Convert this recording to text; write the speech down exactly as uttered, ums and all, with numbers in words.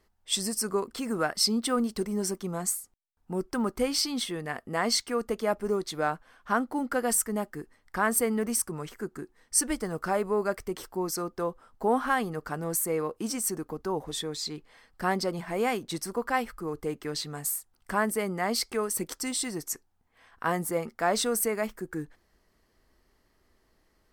手術後、器具は慎重に取り除きます。最も低侵襲な内視鏡的アプローチは、反根化が少なく、感染のリスクも低く、すべての解剖学的構造と広範囲の可能性を維持することを保証し、患者に早い術後回復を提供します。完全内視鏡脊椎手術。安全、外傷性が低く、